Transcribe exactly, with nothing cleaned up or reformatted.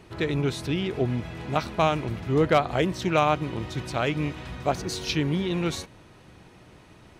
der Industrie, um Nachbarn und Bürger einzuladen und zu zeigen, was ist Chemieindustrie.